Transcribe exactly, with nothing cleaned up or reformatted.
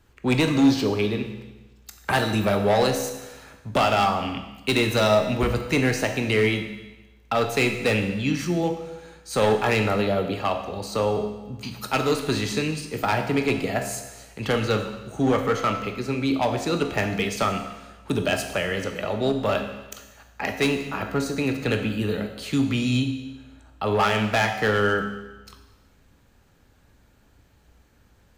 We did lose Joe Hayden. I had Levi Wallace, but um, it is a more of a thinner secondary, I would say, than usual. So I think another guy would be helpful. So out of those positions, if I had to make a guess in terms of who our first round pick is going to be, obviously it'll depend based on who the best player is available. But I think, I personally think it's going to be either a Q B, a linebacker,